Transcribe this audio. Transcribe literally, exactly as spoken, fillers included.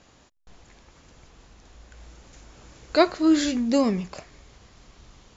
как выжить домик